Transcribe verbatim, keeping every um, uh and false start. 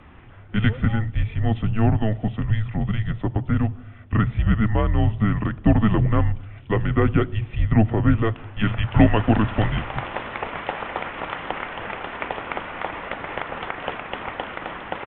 El excelentísimo señor don José Luis Rodríguez Zapatero recibe de manos del rector de la UNAM la medalla Isidro Fabela y el diploma correspondiente.